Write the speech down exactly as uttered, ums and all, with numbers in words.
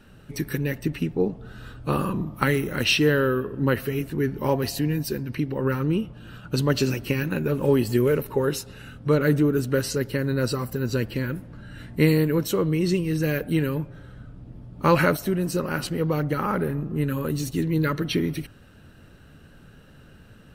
To connect to people. Um, I, I share my faith with all my students and the people around me as much as I can. I don't always do it, of course, but I do it as best as I can and as often as I can. And what's so amazing is that, you know, I'll have students that ask me about God, and, you know, it just gives me an opportunity to